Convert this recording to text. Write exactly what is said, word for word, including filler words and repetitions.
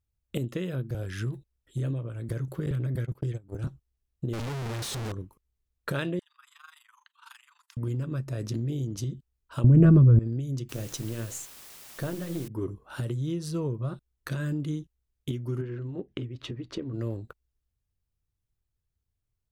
Ente ya gaaju y'amabara garikwera n'agarikwiragura neerya obunyaatsi omu rugo kandi enyima yaayo hariyo omuti gwine amataagi maingi hamwe n'amababi maingi ga kinyaatsi kandi ahaiguru hariyo eizooba kandi eiguru ririmu ebicu bikye munonga.